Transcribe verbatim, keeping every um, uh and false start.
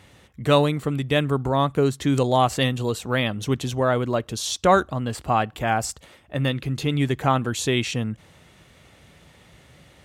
going from the Denver Broncos to the Los Angeles Rams, which is where I would like to start on this podcast and then continue the conversation